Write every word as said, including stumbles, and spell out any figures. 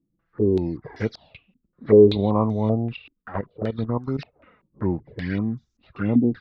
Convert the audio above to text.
who hits those one-on-ones outside the numbers, who can scramble